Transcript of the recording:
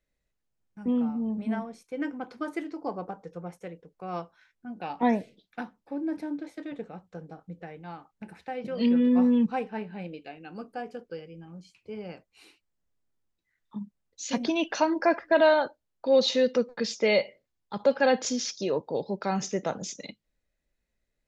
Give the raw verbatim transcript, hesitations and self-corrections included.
なんか見直して、うんうんうん、なんかまあ飛ばせるとこはババって飛ばしたりとか、なんか、はい、あ、こんなちゃんとしたルールがあったんだみたいな、なんか付帯状況とか、はいはいはいみたいな、もう一回ちょっとやり直して、先に感覚からこう習得して、後から知識をこう補完してたんですね。